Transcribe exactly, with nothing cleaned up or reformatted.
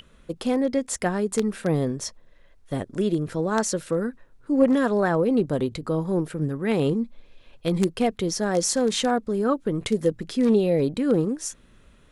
The Candidates' Guides and Friends, that leading philosopher who would not allow anybody to go home from the rain, and who kept his eyes so sharply open to the pecuniary doings